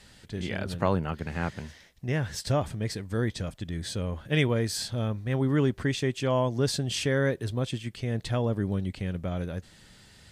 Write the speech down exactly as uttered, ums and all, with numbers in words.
Yeah, it's and, probably not going to happen. Yeah, it's tough. It makes it very tough to do. So anyways, um, man, we really appreciate y'all. Listen, share it as much as you can. Tell everyone you can about it. I